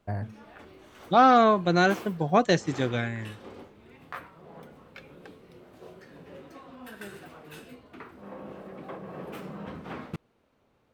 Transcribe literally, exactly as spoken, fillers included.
है। हाँ, बनारस में बहुत ऐसी जगह हैं।